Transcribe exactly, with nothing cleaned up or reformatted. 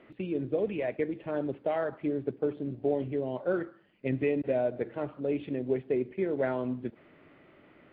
see in Zodiac, every time a star appears, the person's born here on Earth, and then the, the constellation in which they appear around the